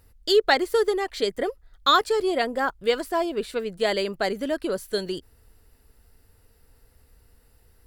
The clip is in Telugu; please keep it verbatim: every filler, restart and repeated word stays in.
ఈ పరిశోధనా క్షేత్రం ఆచార్య రంగా వ్యవసాయ విశ్వవిద్యాలయం పరిధిలోకి వస్తుంది.